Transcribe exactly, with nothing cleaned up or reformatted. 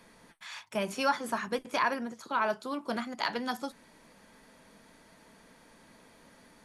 كانت في واحدة صاحبتي قبل ما تدخل على طول كنا احنا اتقابلنا صدفة